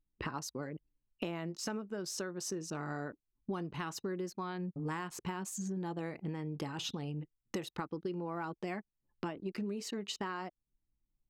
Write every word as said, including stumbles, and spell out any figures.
password. And some of those services are, one Password is one, LastPass is another, and then Dashlane. There's probably more out there, but you can research that.